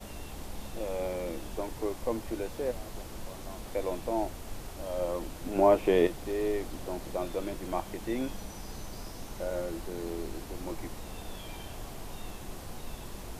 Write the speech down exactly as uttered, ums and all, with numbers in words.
Euh, donc, euh, comme tu le sais, pendant très longtemps, euh, moi j'ai été donc, dans le domaine du marketing. Euh, de, de m'occuper